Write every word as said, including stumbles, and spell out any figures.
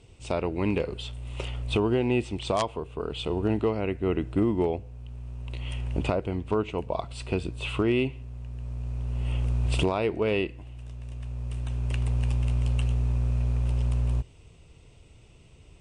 inside of Windows. So we're going to need some software first. So we're going to go ahead and go to Google and type in VirtualBox because it's free, it's lightweight,